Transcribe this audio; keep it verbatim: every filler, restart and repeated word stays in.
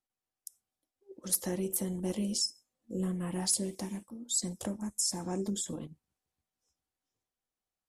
Uztaritzen, berriz, lan arazoetarako zentro bat zabaldu zuen.